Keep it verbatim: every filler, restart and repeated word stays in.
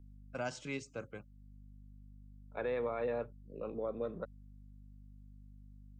राष्ट्रीय स्तर पे। अरे वाह यार, बहुत बहुत